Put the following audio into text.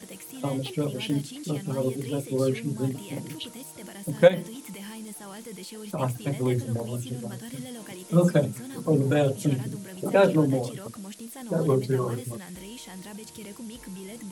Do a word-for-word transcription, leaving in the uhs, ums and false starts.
Demonstrations of the declarations and okay. Oh, I can't believe the more okay. Oh, the bad thing. That's no more. That will be all right.